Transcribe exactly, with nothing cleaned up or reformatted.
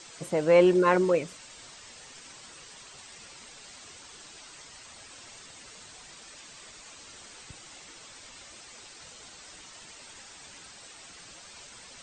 Se ve el mar muy